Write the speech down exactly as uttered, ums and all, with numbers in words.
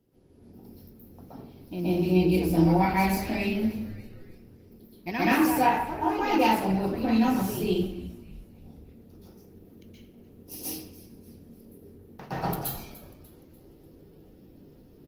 And then you can get some more ice cream. And I'm just like, oh, I got some whipped cream. I'm gonna see.